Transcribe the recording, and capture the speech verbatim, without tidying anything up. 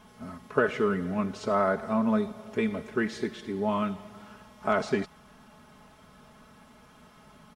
uh, pressuring one side only, FEMA three sixty-one, I C